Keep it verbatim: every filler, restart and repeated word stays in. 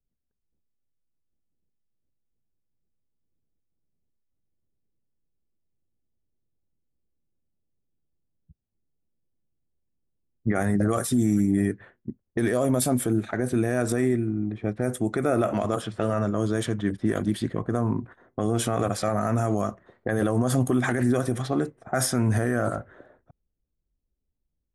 يعني دلوقتي ال إيه آي مثلا في الحاجات اللي هي زي الشتات وكده، لا ما اقدرش استغنى عنها، اللي هو زي شات جي بي تي او ديب سيك او كده، ما اقدرش انا اقدر استغنى عنها. و يعني لو مثلا كل الحاجات دي دلوقتي فصلت، حاسس ان هي